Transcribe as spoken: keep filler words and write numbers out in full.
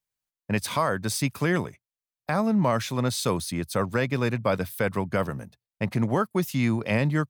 and it's hard to see clearly. Allen Marshall and Associates are regulated by the federal government and can work with you and your